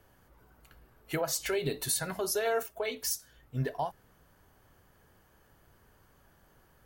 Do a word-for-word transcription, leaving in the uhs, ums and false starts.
He was traded to San Jose Earthquakes in the off-